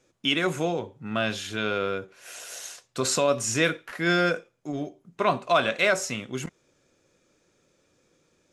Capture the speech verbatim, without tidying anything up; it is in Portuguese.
Ir eu vou, mas estou só a dizer que o. Pronto, olha, é assim, os